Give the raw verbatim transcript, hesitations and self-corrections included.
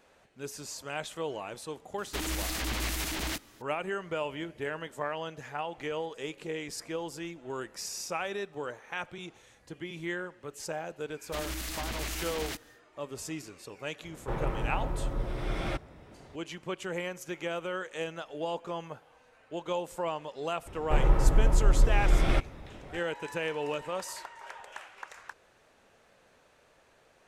This is Smashville Live, so of course it's live. We're out here in Bellevue. Darren McFarland, Hal Gill, a k a. Skillsy. We're excited. We're happy to be here, but sad that it's our final show of the season. So thank you for coming out. Would you put your hands together and welcome, we'll go from left to right, Spencer Stastny here at the table with us.